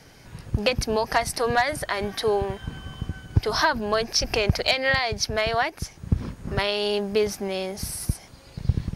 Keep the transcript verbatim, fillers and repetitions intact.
get more customers and to to have more chicken, to enlarge my what? My business.